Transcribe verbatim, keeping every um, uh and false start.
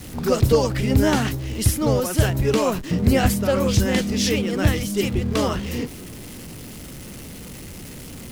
Глоток вина и снова за перо. Неосторожное движение, на листе пятно.